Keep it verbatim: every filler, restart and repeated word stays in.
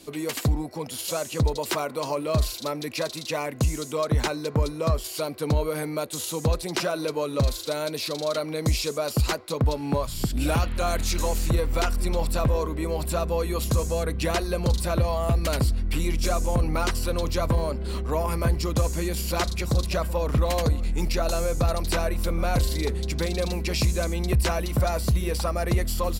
بیا فرو کن تو سر که بابا فردا حالاست. مملکتی که هر گیر و داری حل بالاست. سمت ما به همت و ثبات این کله بالاست. دهن شمارم نمیشه بس حتی با ماست. لق هرچی قافیه وقتی محتوا رو بی محتوای استوار گل مبتلا هم است. پیر جوان مغز نوجوان راه من جدا پی سبک خود کفار رای. این کلمه برام تعریف مرزیه که بینمون کشیدم. این یه تالیف اصلیه ثمره یک سال